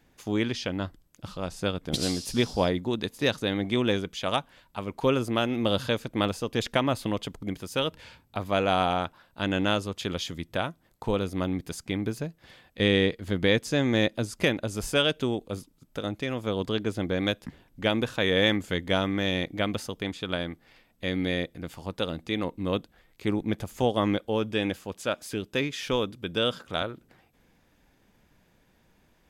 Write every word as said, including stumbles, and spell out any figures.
צפוי לשנה אחרי הסרט, הם הצליחו, האיגוד הצליח, הם הגיעו לאיזו פשרה, אבל כל הזמן מרחפת מה לעשות, יש כמה אסונות שפוקדים את הסרט, אבל העננה הזאת של השביתה, כל הזמן מתעסקים בזה, ובעצם, אז כן, אז הסרט הוא, אז טרנטינו ורודריגז הם באמת, גם בחייהם וגם גם בסרטים שלהם, הם, לפחות טרנטינו, מאוד, כאילו, מטאפורה מאוד נפוצה. סרטי שוד, בדרך כלל,